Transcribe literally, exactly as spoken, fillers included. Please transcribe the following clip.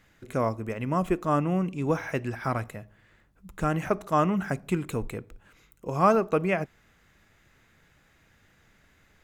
الكواكب، يعني ما في قانون يوحد الحركة، كان يحط قانون حق كل كوكب. وهذا الطبيعة